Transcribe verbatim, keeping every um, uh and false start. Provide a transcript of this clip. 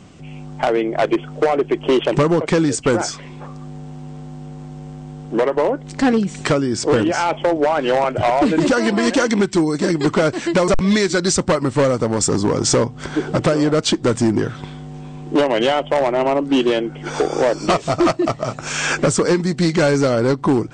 having a disqualification. What about Kelly Spence? What about? Callis. Callis. Well, you asked for one. You want all the... you, can't give me, you can't give me two. You can't give me, because that was a major disappointment for a lot of us as well. So I thought you'd have chipped that in there. Yeah, man. You asked for one. I'm an obedient. What? That's what M V P guys are. They're cool.